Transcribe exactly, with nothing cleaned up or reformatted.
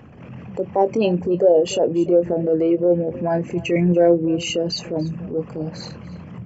The party included a short video from the labour movement featuring well wishes from workers.